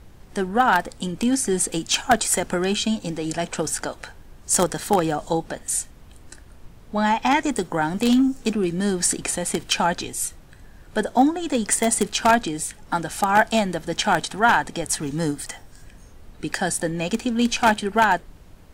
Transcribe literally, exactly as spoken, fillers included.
The rod induces a charge separation in the electroscope, so the foil opens. When I added the grounding, it removes excessive charges, but only the excessive charges on the far end of the charged rod gets removed. Because the negatively charged rod